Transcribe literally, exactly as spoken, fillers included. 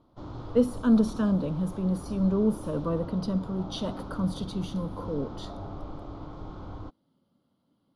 This understanding has been assumed also by the contemporary Czech Constitutional Court.